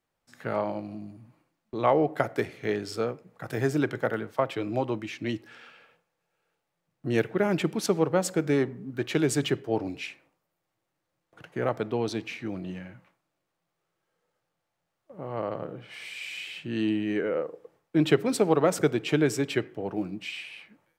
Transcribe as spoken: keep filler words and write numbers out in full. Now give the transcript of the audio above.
ca la o cateheză, catehezele pe care le face în mod obișnuit, miercuri, a început să vorbească de, de cele zece porunci. Cred că era pe douăzeci iunie. Uh, și uh, începând să vorbească de cele zece porunci,